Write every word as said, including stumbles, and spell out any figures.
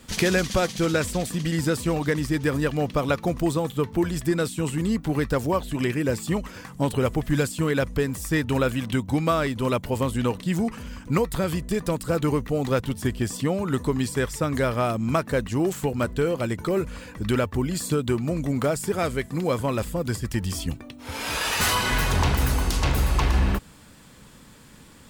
Quel impact la sensibilisation organisée dernièrement par la composante de police des Nations Unies pourrait avoir sur les relations entre la population et la P N C dans la ville de Goma et dans la province du Nord Kivu? Notre invité tentera de répondre à toutes ces questions. Le commissaire Sangara Makadjo, formateur à l'école de la police de Mongunga, sera avec nous avant la fin de cette édition.